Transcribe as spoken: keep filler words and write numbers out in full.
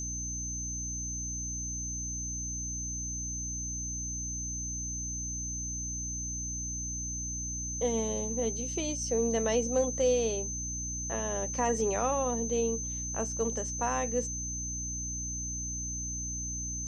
É, é difícil, ainda mais manter a casa em ordem, as contas pagas.